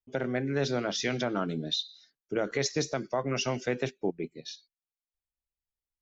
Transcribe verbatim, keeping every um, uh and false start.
permet les donacions anònimes, però aquestes tampoc no són fetes públiques.